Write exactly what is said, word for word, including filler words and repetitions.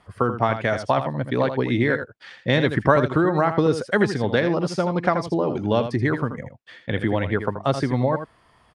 preferred podcast platform if you like what you hear. And if you're part of the crew and rock with us every single day, let us know in the comments below. We'd love to hear from you. And if you want to hear from us even more,